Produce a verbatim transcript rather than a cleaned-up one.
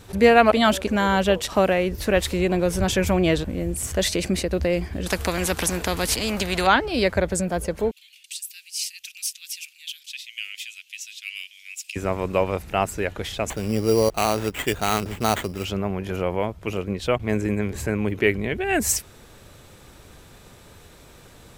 Zbieramy pieniążki na rzecz chorej córeczki jednego z naszych żołnierzy, więc też chcieliśmy się tutaj, że tak powiem, zaprezentować indywidualnie i jako reprezentacja pułku. Przedstawić trudną sytuację żołnierza. Wcześniej miałem się zapisać, ale obowiązki zawodowe w pracy jakoś czasem nie było, a że przyjechałem z naszą drużyną młodzieżową, pożarniczo, między innymi syn mój biegnie, więc